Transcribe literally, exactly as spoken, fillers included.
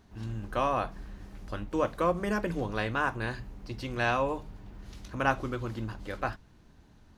อืมก็ผลตรวจก็ไม่น่าเป็นห่วงอะไรมากนะจริงๆแล้วธรรมดาคุณเป็นคนกินผักเยอะปะ